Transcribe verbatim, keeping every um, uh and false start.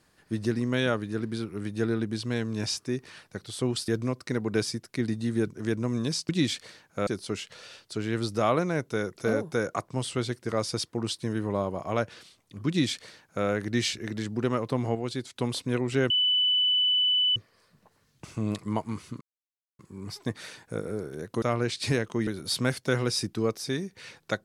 vydělíme je a vydělili, by, vydělili bychom je městy, tak to jsou jednotky nebo desítky lidí v jednom městě. Tudíž, což, což je vzdálené té, té, té atmosféře, která se spolu s tím vyvolává. Ale budíš, když, když budeme o tom hovořit v tom směru, že vlastně jako, ještě jako jsme v téhle situaci, tak